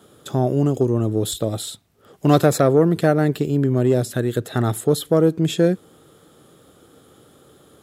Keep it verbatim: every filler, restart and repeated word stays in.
طاعون قرون وسطی است. اونا تصور میکردن که این بیماری از طریق تنفس وارد میشه